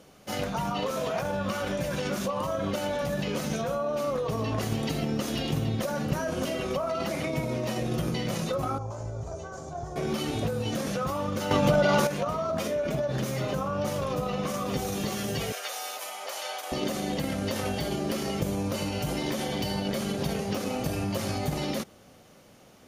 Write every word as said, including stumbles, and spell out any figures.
I will have a disappointment, you know. Got nothing for me, so I if you don't do what I told you, let me know.